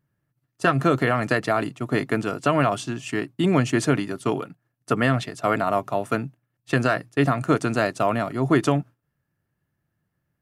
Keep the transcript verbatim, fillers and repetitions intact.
这堂课可以让你在家里就可以跟着张伟老师学英文学测里的作文，怎么样写才会拿到高分。现在这一堂课正在早鸟优惠中。